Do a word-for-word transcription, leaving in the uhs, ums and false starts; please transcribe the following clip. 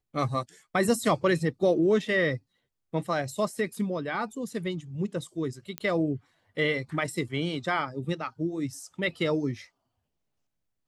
Aham. Mas assim, ó, por exemplo, igual hoje é, vamos falar, é só secos e molhados ou você vende muitas coisas? O que que é o é, que mais você vende? Ah, eu vendo arroz. Como é que é hoje?